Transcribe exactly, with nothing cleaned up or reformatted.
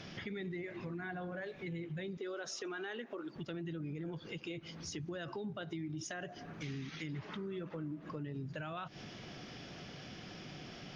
régimen de jornada laboral es de veinte horas semanales, porque justamente lo que queremos es que se pueda compatibilizar el, el estudio con, con el trabajo.